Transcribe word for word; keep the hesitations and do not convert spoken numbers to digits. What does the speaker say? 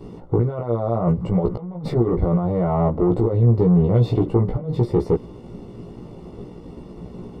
우리나라가 좀 어떤 방식으로 변화해야 모두가 힘든 이 현실이 좀 편해질 수 있을까요?